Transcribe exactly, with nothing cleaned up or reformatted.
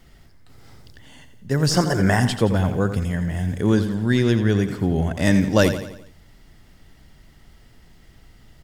There was something magical about working here, man. It was really, really cool. And like